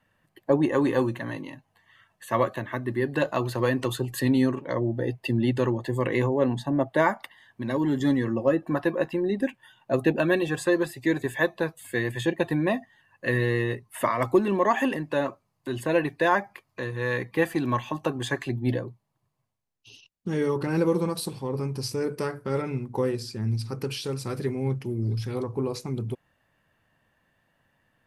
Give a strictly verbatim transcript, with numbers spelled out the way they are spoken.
قوي قوي قوي كمان يعني، سواء كان حد بيبدأ او سواء انت وصلت سينيور او بقيت تيم ليدر وات ايفر ايه هو المسمى بتاعك، من اول الجونيور لغايه ما تبقى تيم ليدر او تبقى مانجر سايبر سيكيورتي في حته في, في شركه ما. آه، فعلى كل المراحل انت السالري بتاعك آه، كافي لمرحلتك بشكل كبير قوي. ايوه، وكان قال لي برضه نفس الحوار ده، انت السعر بتاعك فعلا كويس يعني، حتى بتشتغل ساعات ريموت وشغاله كله اصلا بالدولار.